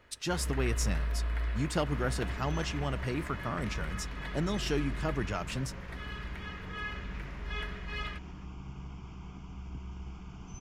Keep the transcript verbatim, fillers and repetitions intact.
It's just the way it sounds. You tell Progressive how much you want to pay for car insurance, and they'll show you coverage options